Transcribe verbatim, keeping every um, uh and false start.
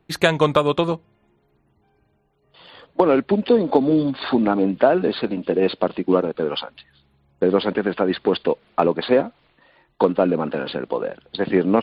¿Es que han contado todo? Bueno, el punto en común fundamental es el interés particular de Pedro Sánchez. Pedro Sánchez está dispuesto a lo que sea con tal de mantenerse en el poder. Es decir, no